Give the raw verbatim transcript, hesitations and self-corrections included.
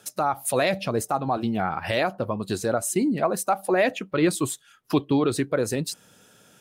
está flat, ela está numa linha reta, vamos dizer assim, ela está flat, preços futuros e presentes